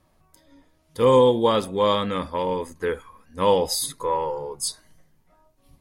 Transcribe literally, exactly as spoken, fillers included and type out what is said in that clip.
Thor was one of the Norse gods.